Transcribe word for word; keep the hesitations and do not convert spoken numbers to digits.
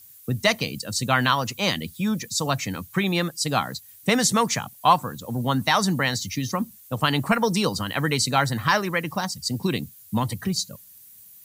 With decades of cigar knowledge and a huge selection of premium cigars, Famous Smoke Shop offers over one thousand brands to choose from. You'll find incredible deals on everyday cigars and highly rated classics, including Monte Cristo.